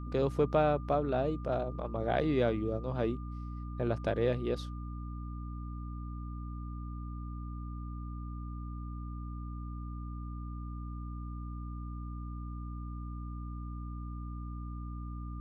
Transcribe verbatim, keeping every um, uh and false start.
quedó fue para pa hablar y para amagar y ayudarnos ahí en las tareas y eso.